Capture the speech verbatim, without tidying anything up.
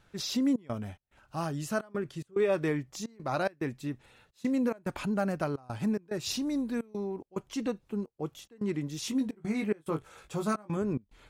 시민위원회, 아, 이 사람을 기소해야 될지 말아야 될지 시민들한테 판단해달라 했는데, 시민들 어찌됐든 어찌된 일인지 시민들이 회의를 해서 저 사람은